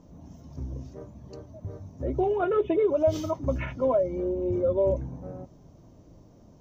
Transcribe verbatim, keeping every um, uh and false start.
Eh kung ano, sige, wala naman ako magagawa eh. Ako,